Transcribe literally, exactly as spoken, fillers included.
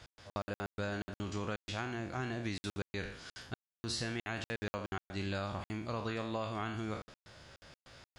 قال أنبأنا ابن جريج عن أبي الزبير أنه سمع جابر بن عبد الله رضي الله عنه